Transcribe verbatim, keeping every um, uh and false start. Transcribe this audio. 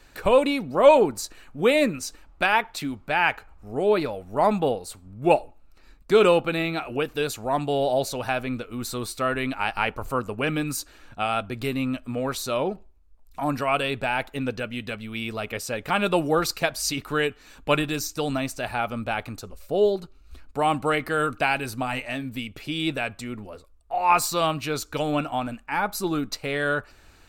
Cody Rhodes wins back-to-back Royal Rumbles. Whoa. Good opening with this Rumble, also having the Usos starting. I, I prefer the women's uh, beginning more so. Andrade back in the W W E, like I said, kind of the worst kept secret, but it is still nice to have him back into the fold. Braun Breaker, that is my M V P. That dude was awesome, just going on an absolute tear.